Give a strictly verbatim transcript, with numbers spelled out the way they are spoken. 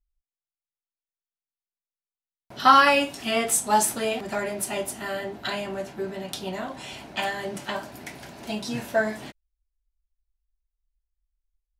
Hi, it's Leslie with Art Insights, and I am with Ruben Aquino, and uh, thank you for